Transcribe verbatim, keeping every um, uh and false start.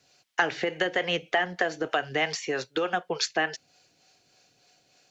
El fet de tenir tantes dependències dóna constància